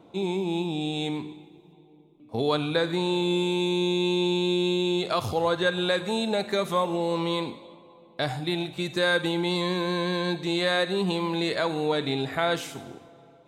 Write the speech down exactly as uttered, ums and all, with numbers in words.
هو الذي أخرج الذين كفروا من أهل الكتاب من ديارهم لأول الحشر